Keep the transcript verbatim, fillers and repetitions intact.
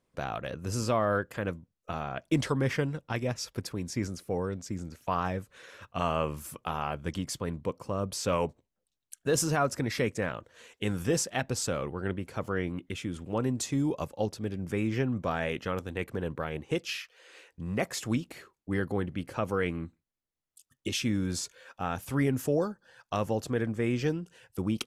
about it. This is our kind of uh, intermission, I guess, between seasons four and seasons five of uh, the Geeksplained Book Club. So this is how it's going to shake down. In this episode, we're going to be covering issues one and two of Ultimate Invasion by Jonathan Hickman and Brian Hitch. Next week, we are going to be covering issues uh, three and four of Ultimate Invasion. The week